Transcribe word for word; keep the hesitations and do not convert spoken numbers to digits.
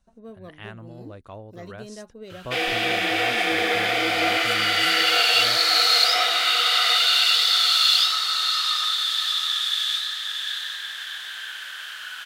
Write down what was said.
an animal like all the rest. Above